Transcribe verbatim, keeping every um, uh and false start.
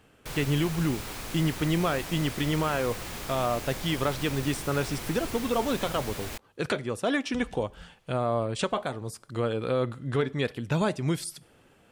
Я не люблю и не понимаю, и не принимаю а, такие враждебные действия на Российской Федерации, но буду работать, как работал. Это как делать? А очень легко. А, сейчас покажем, говорит, говорит Меркель. Давайте мы